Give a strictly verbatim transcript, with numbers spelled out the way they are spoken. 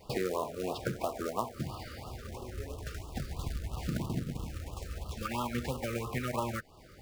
Ha sido un espectáculo, ¿no? Bueno, mister Pablo Espino,